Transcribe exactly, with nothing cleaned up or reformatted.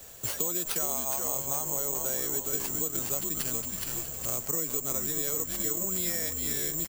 stoljeća, a znamo evo da je već deset godina zaštićen proizvod na razini Europske unije i